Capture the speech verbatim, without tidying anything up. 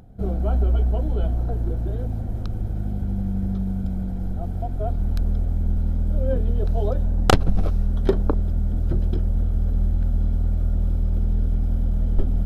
Right, got a big puddle there. I'll pop that. Oh yeah, give me a pull out.